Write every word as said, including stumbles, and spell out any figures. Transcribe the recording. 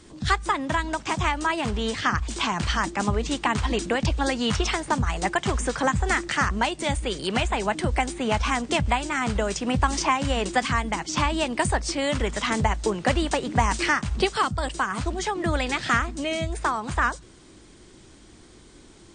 คัดสรรรังนกแท้ๆมาอย่างดีค่ะแถมผ่านกรรมวิธีการผลิตด้วยเทคโนโลยีที่ทันสมัยแล้วก็ถูกสุขลักษณะค่ะไม่เจือสีไม่ใส่วัตถุกันเสียแถมเก็บได้นานโดยที่ไม่ต้องแช่เย็นจะทานแบบแช่เย็นก็สดชื่นหรือจะทานแบบอุ่นก็ดีไปอีกแบบค่ะทิพย์ขอเปิดฝาให้คุณผู้ชมดูเลยนะคะหนึ่ง สอง สาม